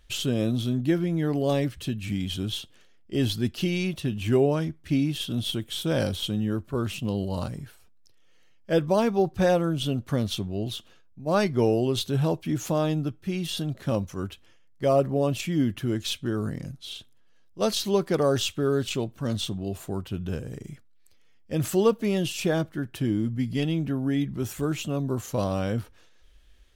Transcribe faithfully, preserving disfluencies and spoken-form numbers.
sins and giving your life to Jesus is the key to joy, peace, and success in your personal life. At Bible Patterns and Principles, my goal is to help you find the peace and comfort God wants you to experience. Let's look at our spiritual principle for today. In Philippians chapter two, beginning to read with verse number five,